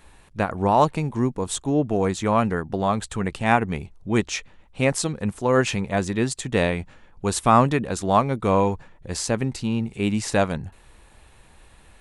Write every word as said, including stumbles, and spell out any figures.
That rollicking group of schoolboys yonder belongs to an academy, which, handsome and flourishing as it is today, was founded as long ago as seventeen eighty-seven.